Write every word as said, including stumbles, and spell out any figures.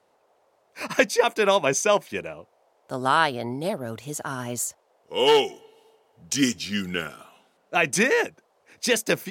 I chopped it all myself, you know. The lion narrowed his eyes. Oh, did you now? I did. Just a few